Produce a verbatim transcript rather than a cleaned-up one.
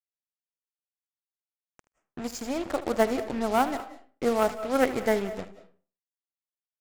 вечеринка удали у миланы и у артура и давида